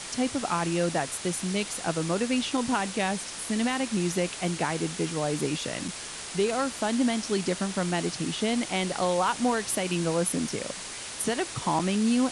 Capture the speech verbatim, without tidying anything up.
type of audio that's this mix of a motivational podcast, cinematic music, and guided visualization. They are fundamentally different from meditation and a lot more exciting to listen to. Instead of calming you